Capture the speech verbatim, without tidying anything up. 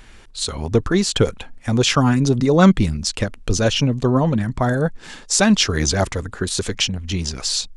So the priesthood and the shrines of the Olympians kept possession of the Roman Empire centuries after the crucifixion of Jesus.